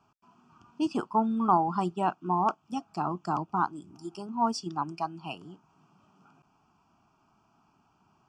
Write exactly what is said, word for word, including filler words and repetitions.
呢條公路係約莫一九九八年已經開始諗緊起